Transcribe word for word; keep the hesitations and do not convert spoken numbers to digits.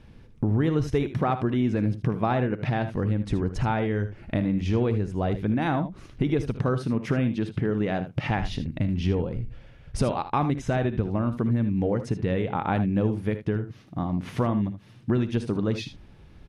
real estate properties and has provided a path for him to retire and enjoy his life. And now he gets to personal train just purely out of passion and joy. So I'm excited to learn from him more today. I know Victor um, from really just the relation,